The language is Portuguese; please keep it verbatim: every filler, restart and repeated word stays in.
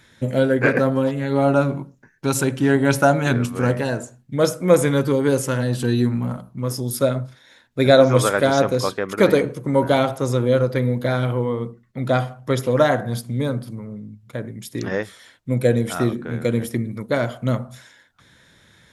Olha que eu também agora pensei que ia gastar Ainda menos, por bem. acaso. Mas, mas aí na tua vez arranjo aí uma, uma solução. Ligar a Mas umas eles arranjam sempre sucatas. qualquer Porque, eu tenho, merdinha. porque o meu carro, estás a ver, eu tenho um carro, um carro para estourar neste momento. Não quero investir, É? não quero Ah, investir, ok, não quero ok. investir muito no carro, não.